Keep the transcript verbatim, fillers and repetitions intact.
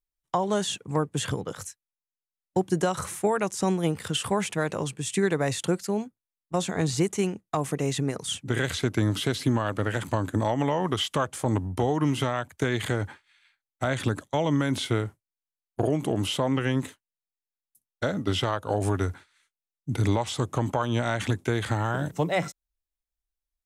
Alles wordt beschuldigd. Op de dag voordat Sanderink geschorst werd als bestuurder bij Strukton was er een zitting over deze mails. De rechtszitting op zestien maart bij de rechtbank in Almelo. De start van de bodemzaak tegen eigenlijk alle mensen rondom Sanderink. Hè, de zaak over de, de lastercampagne eigenlijk tegen haar. Van Echt.